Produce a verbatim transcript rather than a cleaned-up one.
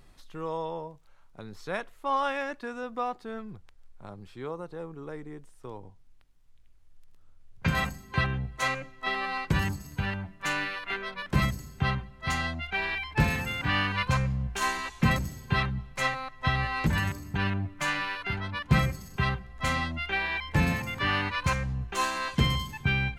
straw and set fire to the bottom. I'm sure that old lady'd thaw.